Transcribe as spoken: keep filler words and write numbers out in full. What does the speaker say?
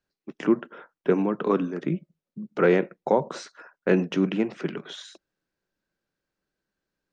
include Dermot O'Leary, Brian Cox, and Julian Fellowes.